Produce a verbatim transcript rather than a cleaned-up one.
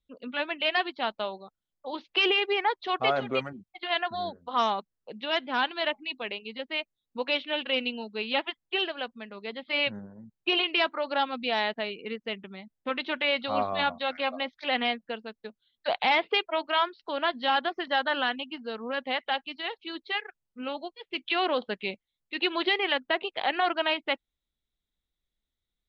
Employment देना भी चाहता होगा, तो उसके लिए भी है ना छोटी हाँ छोटी एम्प्लॉयमेंट। चीजें जो है ना वो, हम्म। हाँ, जो है ध्यान में रखनी पड़ेंगी। जैसे वोकेशनल ट्रेनिंग हो गई या फिर स्किल डेवलपमेंट हो गया, जैसे हम्म। स्किल इंडिया प्रोग्राम अभी आया था रिसेंट में, छोटे छोटे जो हाँ उसमें हाँ आप हाँ। जाके अपने स्किल एनहेंस कर सकते हो। तो ऐसे प्रोग्राम्स को ना ज्यादा से ज्यादा लाने की जरूरत है, ताकि जो है फ्यूचर लोगों के सिक्योर हो सके, क्योंकि मुझे नहीं लगता कि अनऑर्गेनाइज